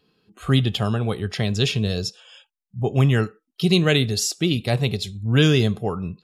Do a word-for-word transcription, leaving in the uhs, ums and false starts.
predetermine what your transition is. But when you're getting ready to speak, I think it's really important